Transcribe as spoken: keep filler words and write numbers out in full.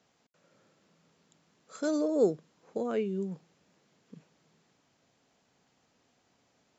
hello who are you